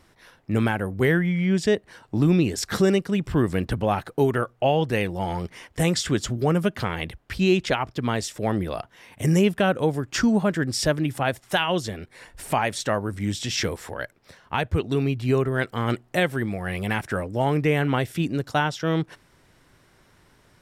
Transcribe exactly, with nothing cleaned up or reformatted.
No matter where you use it, Lume is clinically proven to block odor all day long thanks to its one-of-a-kind pH-optimized formula, and they've got over two hundred seventy-five thousand five-star reviews to show for it. I put Lume deodorant on every morning, and after a long day on my feet in the classroom,